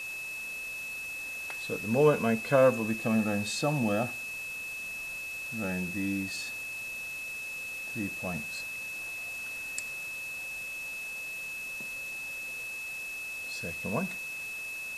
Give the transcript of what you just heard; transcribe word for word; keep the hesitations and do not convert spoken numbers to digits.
So at the moment my curve will be coming around somewhere around these three points. Second one.